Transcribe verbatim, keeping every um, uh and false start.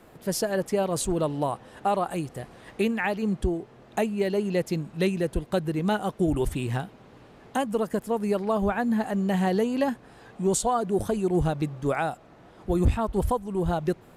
فسألت يا رسول الله أرأيت إن علمت أي ليلة ليلة القدر ما أقول فيها؟ أدركت رضي الله عنها أنها ليلة يصاد خيرها بالدعاء ويحاط فضلها بالطاعة